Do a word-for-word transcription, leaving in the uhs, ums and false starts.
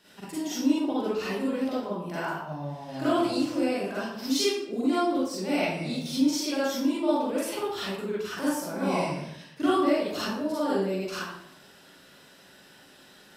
같은 주민번호를 발견을 했던 겁니다. 어... 그런데 이후에 그러니까 구십오 년도쯤에 네. 이 김 씨가 주민번호를 새로 발급을 받았어요. 네. 그런데 이 관공서나 은행이 다